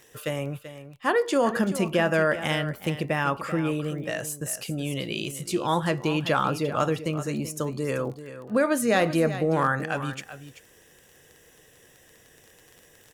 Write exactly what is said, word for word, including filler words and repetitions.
How did you all come together and think about creating this, this community? Since you all have day jobs, you have other things that you still do. Where was the idea born of you